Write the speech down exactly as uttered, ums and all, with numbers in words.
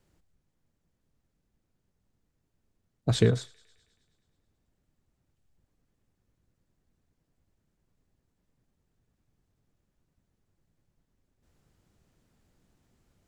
Así es.